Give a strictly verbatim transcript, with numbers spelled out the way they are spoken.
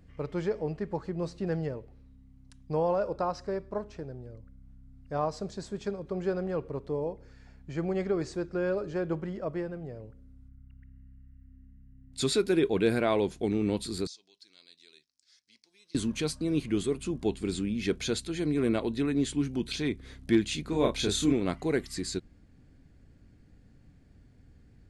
protože on ty pochybnosti neměl. No ale otázka je, proč je neměl. Já jsem přesvědčen o tom, že je neměl proto, že mu někdo vysvětlil, že je dobrý, aby je neměl. Co se tedy odehrálo v onu noc ze soboty na neděli? Výpovědi zúčastněných dozorců potvrzují, že přestože měli na oddělení službu tři Pilčíkova přesunu na korekci se